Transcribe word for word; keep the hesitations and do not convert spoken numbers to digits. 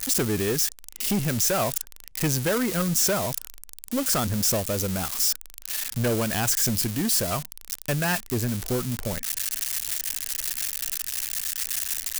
The worst of it is, he himself, his very own self, looks on himself as a mouse. No one asks him to do so, and that is an important point.